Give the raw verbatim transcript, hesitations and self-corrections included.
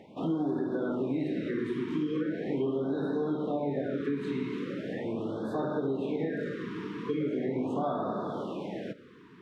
analogistiche di strutture, l'organizzazione tale da poterci far conoscere quello che vogliamo fare.